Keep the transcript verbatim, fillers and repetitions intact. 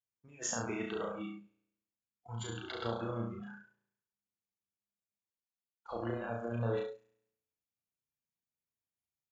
میرسم به یه دوراهی. اونجا دو تا تابلو میبینم. تابلوی اول نوشته